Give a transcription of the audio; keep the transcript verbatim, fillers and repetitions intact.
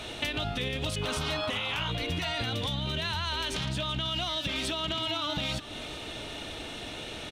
No te buscas quien te ama y te enamora.